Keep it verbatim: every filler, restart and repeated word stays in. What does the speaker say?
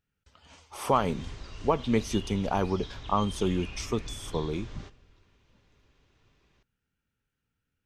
Fine. What makes you think I would answer you truthfully?